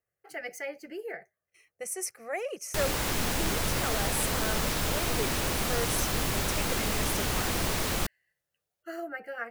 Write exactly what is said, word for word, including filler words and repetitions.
I'm excited to be here. This is great. So can you tell us, um, when did you first take an interest in wine? Oh my gosh.